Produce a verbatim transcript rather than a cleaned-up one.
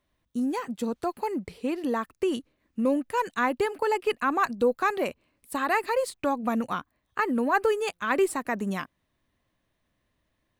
ᱤᱧᱟᱹᱜ ᱡᱚᱛᱚ ᱠᱷᱚᱱ ᱰᱷᱮᱨ ᱞᱟᱹᱠᱛᱤ ᱱᱚᱝᱠᱟᱱ ᱟᱭᱴᱮᱢ ᱠᱚ ᱞᱟᱹᱜᱤᱫ ᱟᱢᱟᱜ ᱫᱳᱠᱟᱱ ᱨᱮ ᱥᱟᱨᱟ ᱜᱷᱟᱹᱲᱤ ᱥᱴᱚᱠ ᱵᱟᱹᱱᱩᱜᱼᱟ ᱟᱨ ᱱᱚᱶᱟ ᱫᱚ ᱤᱧᱮ ᱟᱹᱲᱤᱥ ᱟᱠᱟᱫᱤᱧᱟᱹ ᱾